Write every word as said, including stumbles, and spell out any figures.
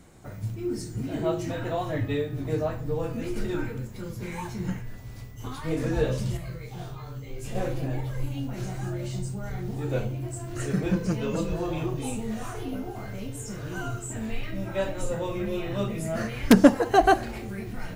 It was really I helped you make it on there, dude, because I can go like this too. Can't do this. Okay. Do the the woogie woogie woogie. You got another woogie woogie woogie, huh?